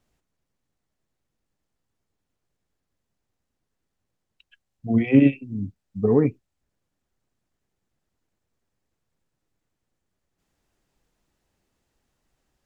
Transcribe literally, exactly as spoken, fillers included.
Oui, ben oui.